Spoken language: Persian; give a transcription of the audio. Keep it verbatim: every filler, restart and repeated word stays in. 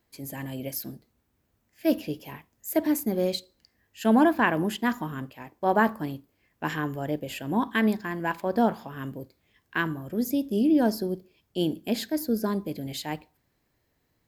چین زنایی رسوند. فکری کرد. سپس نوشت شما را فراموش نخواهم کرد. باور کنید و همواره به شما عمیقاً وفادار خواهم بود. اما روزی دیر یا زود این عشق سوزان بدون شک